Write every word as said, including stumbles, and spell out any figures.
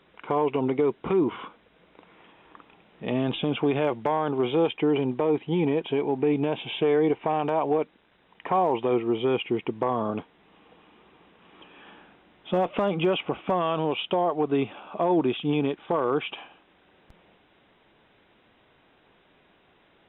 caused them to go poof. And since we have burned resistors in both units, it will be necessary to find out what caused those resistors to burn. So I think just for fun, we'll start with the oldest unit first.